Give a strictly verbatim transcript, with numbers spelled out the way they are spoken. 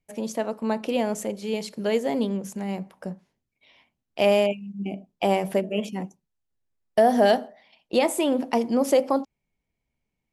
que a gente estava com uma criança de acho que dois aninhos na época. É, é, foi bem chato. Aham. E assim, a- não sei quanto